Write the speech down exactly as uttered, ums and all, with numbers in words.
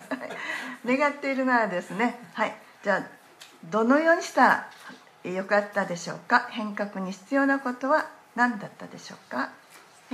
願っているならですね、はい、じゃあどのようにしたらよかったでしょうか。変革に必要なことは何だったでしょうか。